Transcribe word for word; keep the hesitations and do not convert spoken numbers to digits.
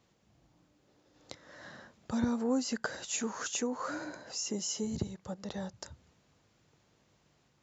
паровозик чух чух все серии подряд